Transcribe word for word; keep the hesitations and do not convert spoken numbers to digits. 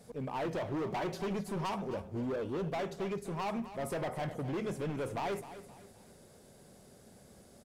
im Alter hohe Beiträge zu haben oder höhere Beiträge zu haben, was ja aber kein Problem ist, wenn du das weißt.